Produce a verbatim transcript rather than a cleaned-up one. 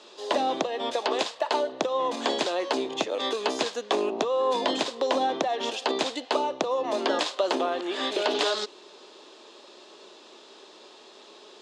Об этом это о том, найти к черту весь этот дурдом. Что было дальше, что будет потом, она позвонит.